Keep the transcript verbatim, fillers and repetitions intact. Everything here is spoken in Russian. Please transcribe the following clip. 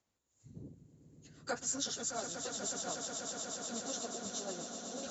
Как ты слышишь, что сказал? Не то, что умный человек.